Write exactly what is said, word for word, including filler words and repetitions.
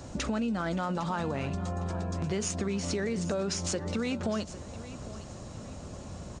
twenty-nine on the highway. This three series boasts a three point